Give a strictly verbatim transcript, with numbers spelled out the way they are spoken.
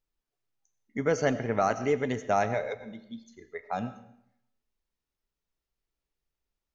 Über sein Privatleben ist daher öffentlich nicht viel bekannt.